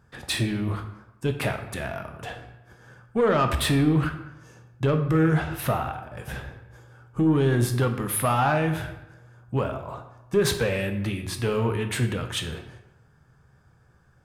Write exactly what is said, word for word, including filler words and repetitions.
to the countdown. We're up to number five. Who is number five? Well, this band needs no introduction.